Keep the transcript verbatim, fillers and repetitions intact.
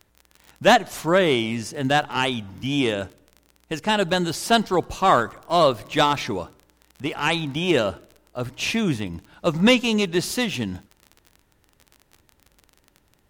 That phrase and that idea has kind of been the central part of Joshua. The idea of choosing, of making a decision.